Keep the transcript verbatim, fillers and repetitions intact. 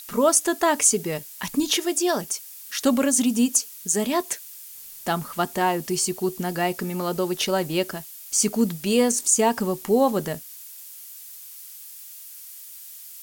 Просто так себе, от нечего делать. Чтобы разрядить заряд. Там хватают и секут нагайками молодого человека, секут без всякого повода.